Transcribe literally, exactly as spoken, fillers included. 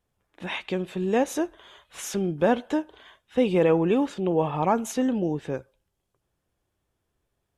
Teḥkem fell-as tsembert tagrawliwt n Wehran s lmut.